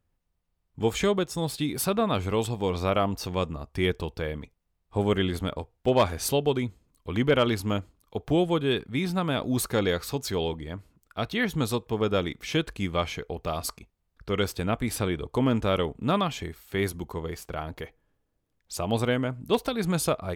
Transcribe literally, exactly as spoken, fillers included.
Vo všeobecnosti sa dá náš rozhovor zarámcovať na tieto témy. Hovorili sme o povahe slobody, o liberalizme, o pôvode, význame a úskaliach sociológie a tiež sme zodpovedali všetky vaše otázky, ktoré ste napísali do komentárov na našej facebookovej stránke. Samozrejme, dostali sme sa aj